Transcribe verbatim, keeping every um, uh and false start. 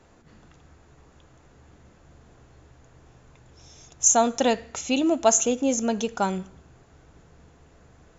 саундтрек к фильму последний из могикан